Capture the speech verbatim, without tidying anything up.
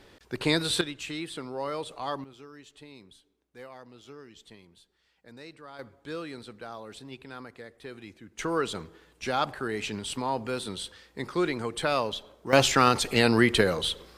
The Kansas City Chiefs and Royals are Missouri's teams. They are Missouri's teams. And they drive billions of dollars in economic activity through tourism, job creation, and small business, including hotels, restaurants, and retails.